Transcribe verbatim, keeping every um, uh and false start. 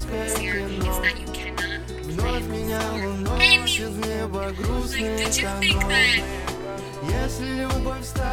series that you cannot play before. Anywho, like, did you think that